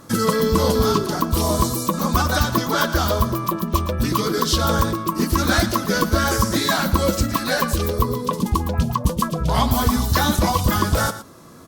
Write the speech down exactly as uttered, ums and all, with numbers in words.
No matter cost, no matter the weather, we go dey shine. If you like to dey vex, me I go to the left you. Omo, you can't stop my life.